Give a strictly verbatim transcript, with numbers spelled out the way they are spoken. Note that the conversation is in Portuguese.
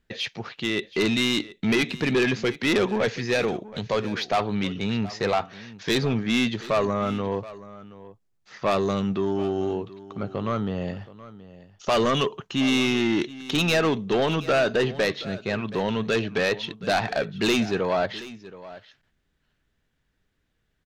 porque ele meio que primeiro ele foi pego, aí fizeram um tal de Gustavo Milim, sei lá, fez um vídeo falando, falando, como é que é o nome? É, falando que quem era o dono da, das bets, né? Quem era o dono das bets, da Blazer, eu acho.